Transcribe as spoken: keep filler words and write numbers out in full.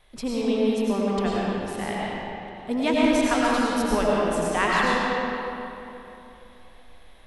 Continuing his former tone, he said, "And yet this house to its spoil, Missus Dashwood."